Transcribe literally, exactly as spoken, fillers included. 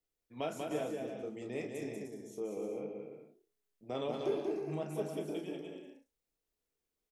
Must be as dominating, so none of them must have been dominating.